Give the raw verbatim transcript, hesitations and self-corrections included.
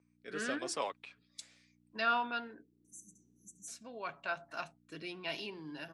Är det mm. samma sak? Ja, men svårt att, att ringa in